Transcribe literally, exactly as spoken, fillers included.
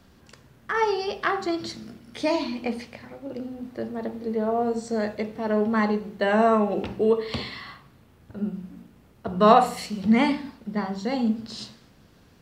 Aí a gente quer é ficar linda, maravilhosa, é para o maridão, o bofe, né, da gente.